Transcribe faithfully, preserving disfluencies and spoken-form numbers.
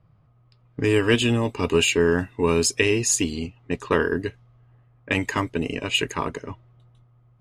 The original publisher was A. C. McClurg and Company of Chicago.